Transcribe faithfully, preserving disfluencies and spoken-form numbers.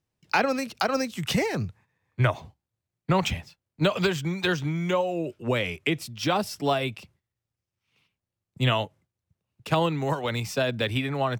I don't think I don't think you can. No. No chance. No, there's there's no way. It's just like, you know, Kellen Moore when he said that he didn't want to